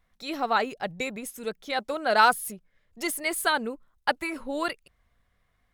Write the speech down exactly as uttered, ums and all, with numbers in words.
ਕੀ ਹਵਾਈ ਅੱਡੇ ਦੀ ਸੁਰੱਖਿਆ ਤੋਂ ਨਾਰਾਜ਼ ਸੀ, ਜਿਸ ਨੇ ਸਾਨੂੰ ਅਤੇ ਹੋਰ